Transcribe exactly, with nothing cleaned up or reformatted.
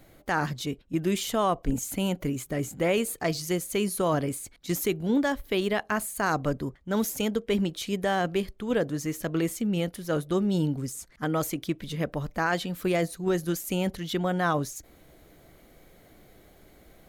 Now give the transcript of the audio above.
tarde e dos shopping centers das dez às dezesseis horas, de segunda-feira a sábado, não sendo permitida a abertura dos estabelecimentos aos domingos. A nossa equipe de reportagem foi às ruas do centro de Manaus.